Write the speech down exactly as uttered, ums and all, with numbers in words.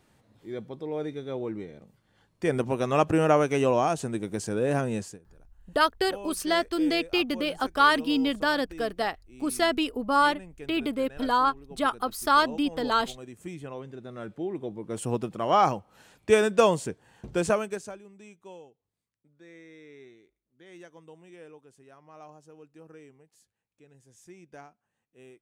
Y después tú lo dices que volvieron. ¿Entiendes? Porque no es la primera vez que ellos lo hacen, de que, que se dejan y etcétera. Doctor उसलै तुंदे ढिड्ड दे आकार गी निर्धारित करदा है कुसै भी उभार ढिड्ड दे फलाऽ जां अवसाद दी तलाश porque eso es otro trabajo. Entonces, ustedes saben que salió un disco de, de ella con Don Miguel, lo que se llama La Hoja se volteó remix, que necesita eh,